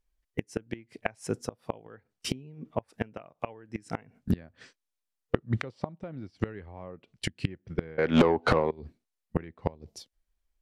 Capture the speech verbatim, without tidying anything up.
it's a big asset of our team of and our design. Yeah, because sometimes it's very hard to keep the local, what do you call it,